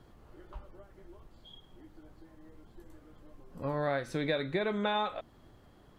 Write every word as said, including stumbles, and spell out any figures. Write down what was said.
All right, so we got a good amount